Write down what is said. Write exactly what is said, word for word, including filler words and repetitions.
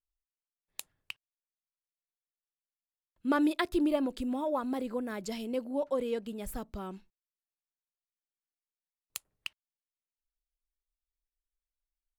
Mami akimire mukimo wa marigo na njahi niguo urio nginya sapa.